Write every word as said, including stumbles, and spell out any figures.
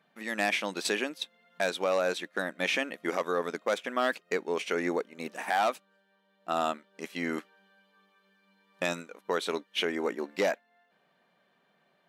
of your national decisions, as well as your current mission. If you hover over the question mark, it will show you what you need to have. Um, if you, and of course, it'll show you what you'll get.